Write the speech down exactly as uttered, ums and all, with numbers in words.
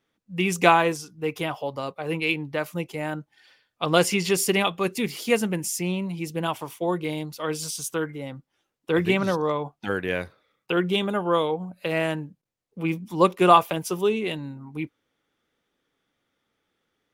these guys, they can't hold up. I think Ayton definitely can, unless he's just sitting out. But, dude, he hasn't been seen. He's been out for four games, or is this his third game? Third game in a row. Third, yeah. Third game in a row. And we've looked good offensively, and we